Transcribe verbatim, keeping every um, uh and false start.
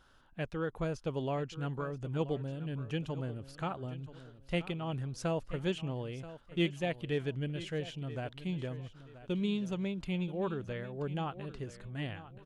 At the request of a large number of the noblemen and gentlemen of Scotland, taken on himself provisionally the executive administration of that kingdom, the means of maintaining order there were not at his command.